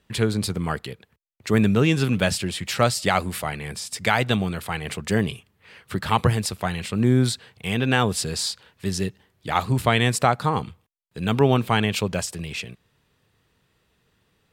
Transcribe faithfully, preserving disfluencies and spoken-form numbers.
chosen to the market. Join the millions of investors who trust Yahoo Finance to guide them on their financial journey. For comprehensive financial news and analysis, visit yahoo finance dot com, the number one financial destination.